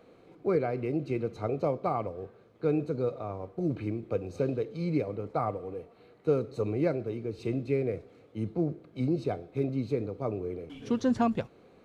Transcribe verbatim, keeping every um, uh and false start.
未来连接的长照大楼跟这个啊步平本身的医疗的大楼呢，这怎么样的一个衔接呢？以不影响天际线的范围呢？苏贞昌表